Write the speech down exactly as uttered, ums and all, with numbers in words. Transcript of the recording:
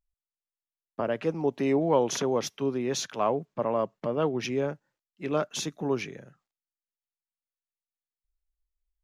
Per aquest motiu el seu estudi és clau per a la pedagogia i la psicologia.